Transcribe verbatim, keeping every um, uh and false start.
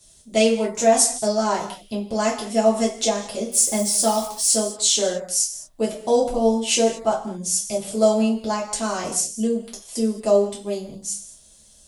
They were dressed alike in black velvet jackets and soft silk shirts, with opal shirt buttons and flowing black ties looped through gold rings.